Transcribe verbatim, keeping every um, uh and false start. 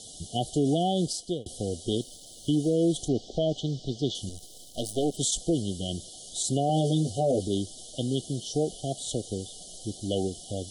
After lying still for a bit, he rose to a crouching position, as though to spring again, snarling horribly and making short half-circles with lowered head.